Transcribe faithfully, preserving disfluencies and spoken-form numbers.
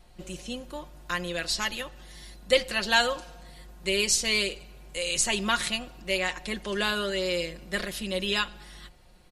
veinticinco aniversario del traslado de ese, esa imagen de aquel poblado de, de refinería